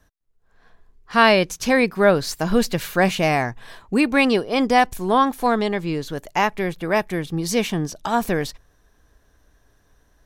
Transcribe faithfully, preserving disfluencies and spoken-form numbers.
Hi, it's Terry Gross, the host of Fresh Air. We bring you in-depth, long-form interviews with actors, directors, musicians, authors.